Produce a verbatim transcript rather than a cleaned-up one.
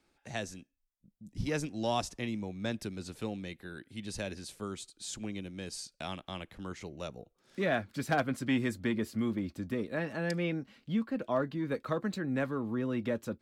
hasn't he hasn't lost any momentum as a filmmaker. He just had his first swing and a miss on on a commercial level. Yeah, just happens to be his biggest movie to date. And, and I mean, you could argue that Carpenter never really gets a